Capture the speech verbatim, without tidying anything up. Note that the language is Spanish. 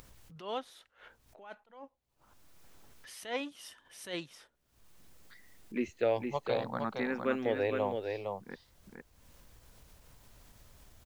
dos, cuatro, seis, seis. Listo, listo. Okay, bueno, okay, tienes, bueno, buen, tienes modelo. buen modelo.